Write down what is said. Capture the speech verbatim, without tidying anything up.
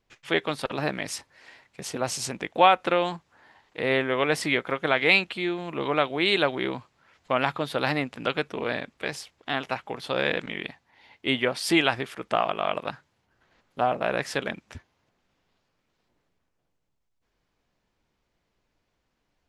fui de consolas de mesa. Que si la sesenta y cuatro, eh, luego le siguió creo que la GameCube, luego la Wii y la Wii U. Fueron las consolas de Nintendo que tuve pues, en el transcurso de mi vida. Y yo sí las disfrutaba, la verdad. La verdad era excelente.